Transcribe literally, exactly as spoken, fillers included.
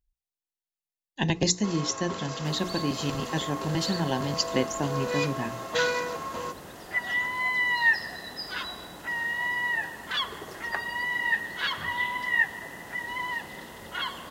En aquesta llista, transmesa per Higini, es reconeixen elements trets del mite d'Urà.